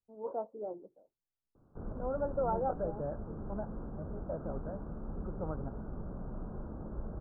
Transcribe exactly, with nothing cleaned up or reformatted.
वो कैसी लैंग्वेज है? नॉर्मल तो आ नहीं, पता जाता है है। उसको ना ऐसे ऐसा होता है, कुछ समझना